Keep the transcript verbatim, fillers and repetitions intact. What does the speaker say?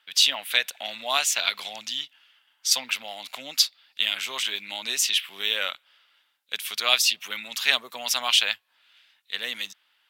Petit, en fait, en moi, ça a grandi sans que je m'en rende compte. Et un jour, je lui ai demandé si je pouvais euh, être photographe, s'il pouvait me montrer un peu comment ça marchait. Et là, il m'a dit